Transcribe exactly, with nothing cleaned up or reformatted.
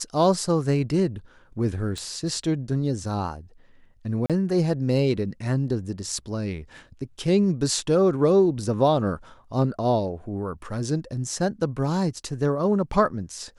Also they did with her sister Dunyazad. And when they had made an end of the display, the king bestowed robes of honor on all who were present and sent the brides to their own apartments.